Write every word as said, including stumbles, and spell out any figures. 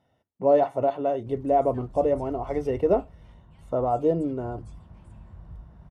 رايح في رحله يجيب لعبه من قريه معينه او حاجه زي كده. فبعدين